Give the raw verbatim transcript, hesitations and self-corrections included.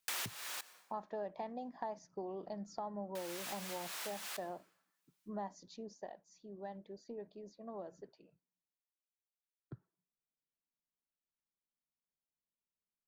After attending high school in Somerville and Worcester, Massachusetts, he went to Syracuse University.